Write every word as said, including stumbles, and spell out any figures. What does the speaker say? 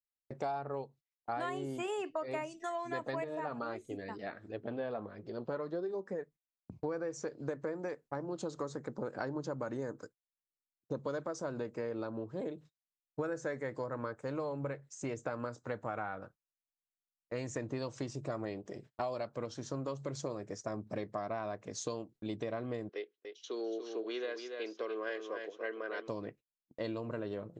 carro, No, ahí ahí sí, porque ahí es, no va una depende de la fuerza máquina física. ya, depende de la máquina. Pero yo digo que puede ser, depende, hay muchas cosas que puede- hay muchas variantes. Que puede pasar de que la mujer puede ser que corra más que el hombre si está más preparada en sentido físicamente. Ahora, pero si son dos personas que están preparadas, que son literalmente su, su vida es en torno a eso, a correr maratones, el hombre le lleva la